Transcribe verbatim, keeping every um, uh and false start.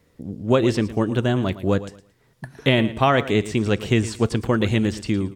what is important to them, like what, and Parik, it seems like his, what's important to him is to